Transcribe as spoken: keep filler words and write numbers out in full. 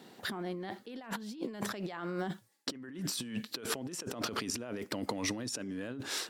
Après, on a élargi notre gamme. Kimberly, tu as fondé cette entreprise-là avec ton conjoint Samuel.